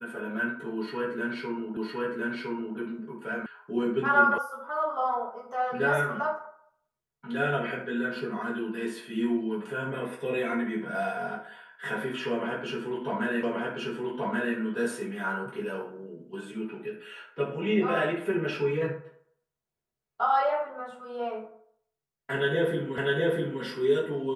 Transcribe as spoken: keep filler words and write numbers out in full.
فلامنك وشويه لانشون وشويه لانشون وجبن فاهم وبيض أنا بالبيض. بس سبحان الله أنت الناس لا كلها لا انا بحب اللانشون عادي ودايس فيه وفاهمه افطار يعني بيبقى خفيف شويه ما بحبش الفول الطعميه ما بحبش الفول الطعميه لانه دسم يعني وكده و- وزيوت وكده. طب قولي لي بقى ليك اه في المشويات. اه ليا في المشويات. انا ليا في الم... انا ليا في المشويات